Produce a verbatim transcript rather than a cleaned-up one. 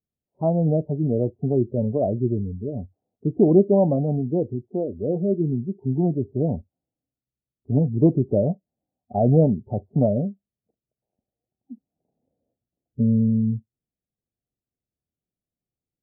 사 년이나 사귄 여자친구가 있다는 걸 알게 됐는데요. 그렇게 오랫동안 만났는데 대체 왜 헤어졌는지 궁금해졌어요. 그냥 묻어둘까요? 알면 다치나요? 음,